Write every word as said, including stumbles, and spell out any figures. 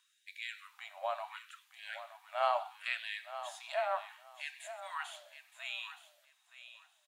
Again, we're being one over two behind. Now, L N, Sierra, and of course, the